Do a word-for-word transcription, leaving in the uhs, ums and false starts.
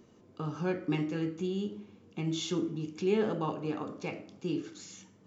a herd mentality and should be clear about their objectives